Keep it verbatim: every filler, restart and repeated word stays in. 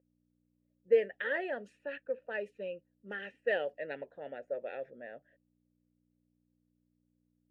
then I am sacrificing myself, and I'm going to call myself an alpha male,